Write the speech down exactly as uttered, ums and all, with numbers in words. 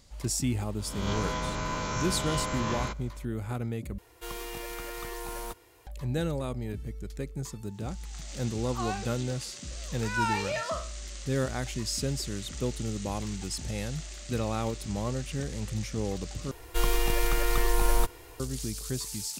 to see how this thing works. This recipe walked me through how to make a and then allowed me to pick the thickness of the duck and the level of doneness, and it did the rest. There are actually sensors built into the bottom of this pan that allow it to monitor and control the per perfectly crispy skin.